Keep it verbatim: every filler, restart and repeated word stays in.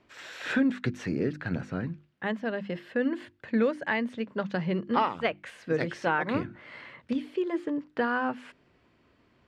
fünf gezählt, kann das sein? eins, zwei, drei, vier, fünf plus eins liegt noch da hinten. Ah, sechs, würde ich sagen. Okay. Wie viele sind da